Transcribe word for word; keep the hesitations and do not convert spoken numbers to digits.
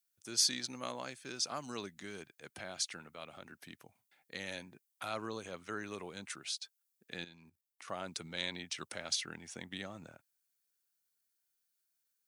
this season of my life is I'm really good at pastoring about one hundred people. And I really have very little interest in trying to manage or pastor anything beyond that.